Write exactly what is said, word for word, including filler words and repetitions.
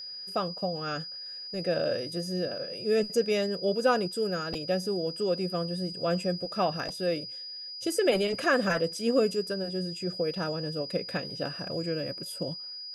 放空啊，那个就是、呃、因为这边我不知道你住哪里，但是我住的地方就是完全不靠海，所以其实每年看海的机会就真的就是去回台湾的时候可以看一下海，我觉得也不错。